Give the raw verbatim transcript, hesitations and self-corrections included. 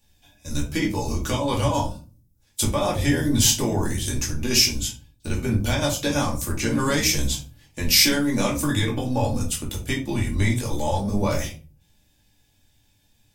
and the people who call it home. It's about hearing the stories and traditions that have been passed down for generations and sharing unforgettable moments with the people you meet along the way.